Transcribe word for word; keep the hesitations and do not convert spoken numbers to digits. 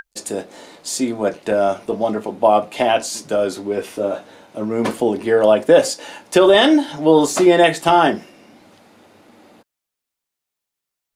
to see what uh, the wonderful Bob Katz does with uh, a room full of gear like this. Till then, we'll see you next time.